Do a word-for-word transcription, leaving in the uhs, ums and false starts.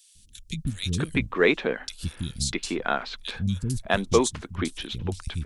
Would it be greater? Dickie asked, and both the creatures looked